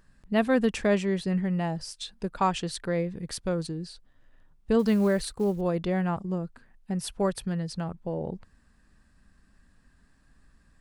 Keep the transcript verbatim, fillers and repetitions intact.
Never the treasures in her nest the cautious grave exposes, building where schoolboy dare not look, and sportsman is not bold.